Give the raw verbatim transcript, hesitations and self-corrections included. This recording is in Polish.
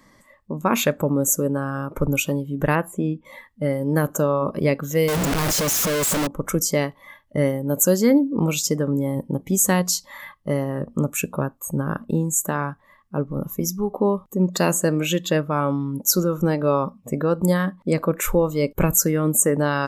Wasze pomysły na podnoszenie wibracji, na to, jak Wy dbacie o swoje samopoczucie na co dzień. Możecie do mnie napisać, na przykład na Insta albo na Facebooku. Tymczasem życzę Wam cudownego tygodnia. Jako człowiek pracujący na